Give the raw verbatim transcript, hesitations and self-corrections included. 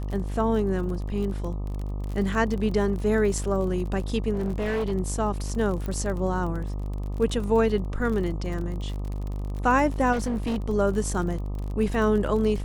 and thawing them was painful, and had to be done very slowly by keeping them buried in soft snow for several hours, which avoided permanent damage. Five thousand feet below the summit, we found only